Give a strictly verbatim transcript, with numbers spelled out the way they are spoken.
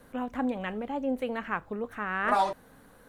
เราทำอย่างนั้นไม่ได้จริงๆนะคะคุณลูกค้าเรา